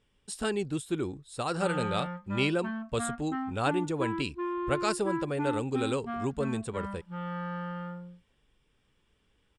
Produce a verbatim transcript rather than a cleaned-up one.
రాజస్థానీ దుస్తులు సాధారణంగా నీలం, పసుపు, నారింజ వంటి ప్రకాశవంతమైన రంగులలో రూపొందించబడతాయి.